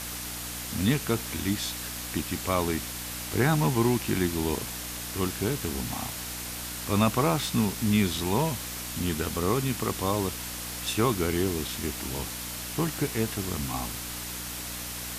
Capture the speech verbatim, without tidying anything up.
Мне, как лист пятипалый, прямо в руки легло, только этого мало. Понапрасну ни зло, ни добро не пропало, все горело светло, только этого мало.